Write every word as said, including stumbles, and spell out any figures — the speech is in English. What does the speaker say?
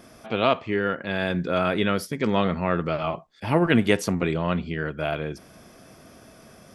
it up here, and uh, you know, I was thinking long and hard about how we're going to get somebody on here that is